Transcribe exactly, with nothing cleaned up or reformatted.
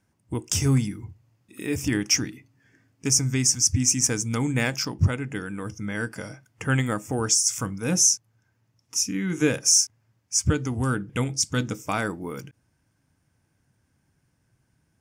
will kill you if you're a tree. This invasive species has no natural predator in North America, turning our forests from this to this. Spread the word, don't spread the firewood.